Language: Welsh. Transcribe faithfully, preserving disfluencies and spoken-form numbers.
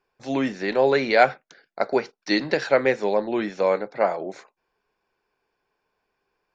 flwyddyn o leia, ac wedyn dechra meddwl am lwyddo yn y prawf.